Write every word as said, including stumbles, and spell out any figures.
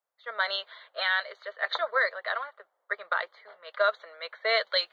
extra money, and it's just extra work. Like, I don't have to freaking buy two makeups and mix it. Like,